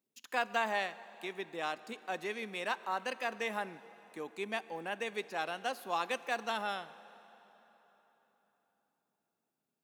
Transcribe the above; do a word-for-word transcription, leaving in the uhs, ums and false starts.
ਕਰਦਾ ਹੈ ਕਿ ਵਿਦਿਆਰਥੀ ਅਜੇ ਵੀ ਮੇਰਾ ਆਦਰ ਕਰਦੇ ਹਨ ਕਿਉਂਕਿ ਮੈਂ ਉਹਨਾਂ ਦੇ ਵਿਚਾਰਾਂ ਦਾ ਸਵਾਗਤ ਕਰਦਾ ਹਾਂ।